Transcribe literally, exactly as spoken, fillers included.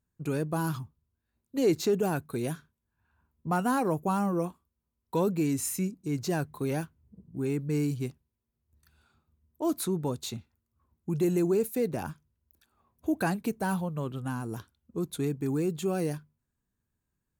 dụ ebe ahụ na-echedo akụ ya ma na-arọkwa nrọ ka ọ ga-esi eji akụ ya wee mee ihe. Otu ụbọchị, udele wee fedaa hụ ka nkịta ahụ nọdụ n'ala otu ebe wee jụọ ya,